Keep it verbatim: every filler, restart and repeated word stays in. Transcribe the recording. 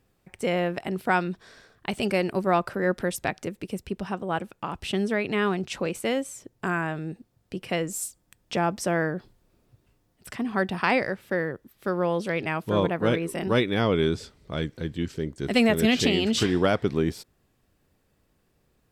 and from, I think, an overall career perspective, because people have a lot of options right now and choices, um, because jobs are, it's kind of hard to hire for, for roles right now for well, whatever right, reason. Right now it is. I, I do think that I think that's going to change pretty rapidly.